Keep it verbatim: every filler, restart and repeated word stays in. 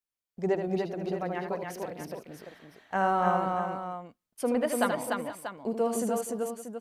kde můžete budovat nějakou expertizu. Co mi jde samo, samo. U toho si dost